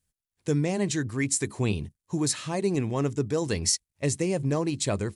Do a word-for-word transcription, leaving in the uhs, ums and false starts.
The manager greets the queen, who was hiding in one of the buildings, as they have known each other